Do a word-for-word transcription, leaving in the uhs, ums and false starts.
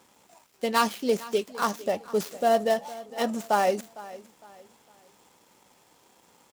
The nationalistic aspect was further emphasized